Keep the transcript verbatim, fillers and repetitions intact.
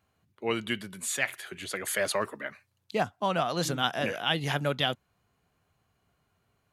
or the dude that did Sect, who's just like a fast hardcore band. Yeah. Oh no, listen, I, yeah. I I have no doubt